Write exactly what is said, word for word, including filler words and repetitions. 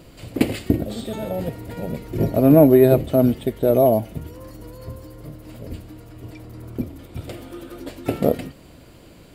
I don't know, but you have time to take that off. But